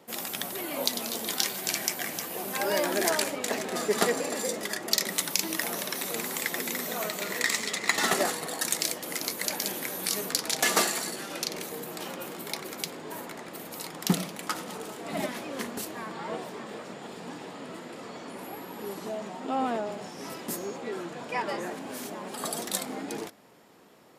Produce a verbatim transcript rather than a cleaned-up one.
Oh, ja.